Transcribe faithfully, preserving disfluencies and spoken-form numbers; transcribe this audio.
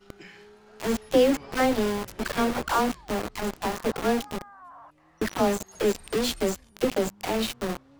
and save money to come after and pass it working, because it's vicious because actual.